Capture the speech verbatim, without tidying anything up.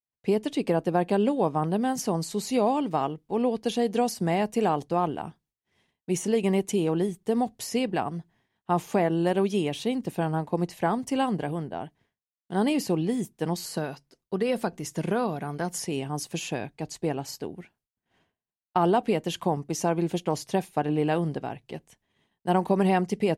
Peter tycker att det verkar lovande med en sån social valp och låter sig dras med till allt och alla. Visserligen är Theo lite mopsig ibland. Han skäller och ger sig inte förrän han kommit fram till andra hundar. Men han är ju så liten och söt och det är faktiskt rörande att se hans försök att spela stor. Alla Peters kompisar vill förstås träffa det lilla underverket. När de kommer hem till Peter